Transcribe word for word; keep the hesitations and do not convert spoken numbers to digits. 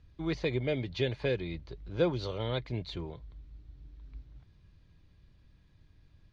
Iwwi-t agmam ǧǧan Farid, d awezɣi ad k-nettu.